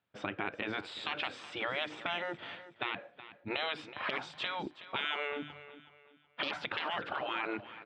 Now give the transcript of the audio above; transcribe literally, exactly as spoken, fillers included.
like that is it's such a serious thing that news has to um has to cover it for one.